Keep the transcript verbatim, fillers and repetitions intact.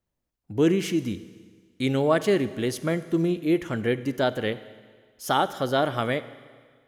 बरीशी दी. इनोवाचें रिप्लेसमँट तुमी eight hundred दितात रे? सात हजार हांवें